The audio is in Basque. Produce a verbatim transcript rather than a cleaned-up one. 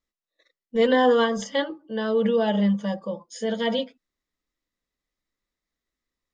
Dena doan zen nauruarrentzako, zergarik?